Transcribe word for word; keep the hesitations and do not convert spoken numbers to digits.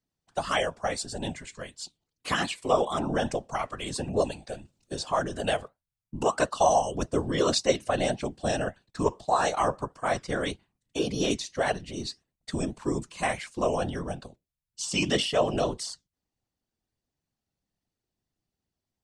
the higher prices and interest rates. Cash flow on rental properties in Wilmington is harder than ever. Book a call with the Real Estate Financial Planner to apply our proprietary eighty-eight strategies to improve cash flow on your rental. See the show notes